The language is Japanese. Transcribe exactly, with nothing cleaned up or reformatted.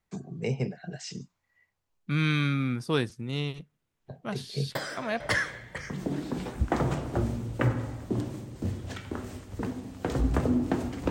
そうね、変な話。うーん、そうですね。まあ、で、結しかもやっぱ、